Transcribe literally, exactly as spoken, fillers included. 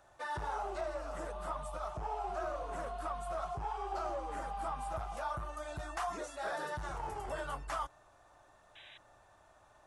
Here comes the, here comes the, here comes the, y'all don't really want it now. When I'm coming.